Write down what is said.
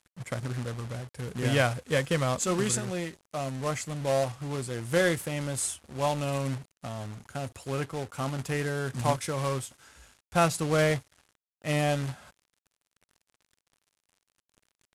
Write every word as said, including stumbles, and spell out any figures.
I'm trying to remember back to it. Yeah, but yeah, yeah, it came out. So recently, um, Rush Limbaugh, who was a very famous, well-known um, kind of political commentator, mm-hmm. talk show host, passed away. And